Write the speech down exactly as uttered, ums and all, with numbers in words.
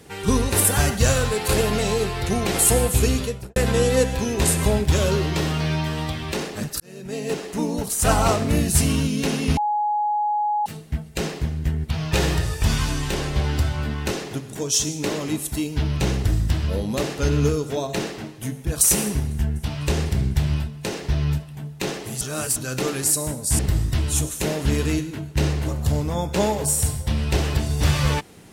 Pour sa gueule traînée, pour son fric traîné, pour ce qu'on gueule, être aimé pour sa musique. De brushing en lifting, on m'appelle le roi du piercing. Visage d'adolescence, sur fond viril, quoi qu'on en pense.